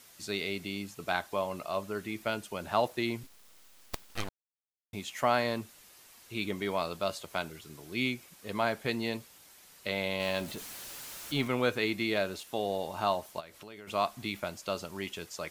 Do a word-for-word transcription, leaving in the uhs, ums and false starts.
A D's the backbone of their defense when healthy. He's trying. He can be one of the best defenders in the league, in my opinion. And even with A D at his full health, like Lakers defense doesn't reach its like